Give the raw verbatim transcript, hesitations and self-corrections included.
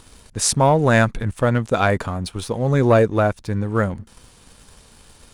The small lamp in front of the icons was the only light left in the room.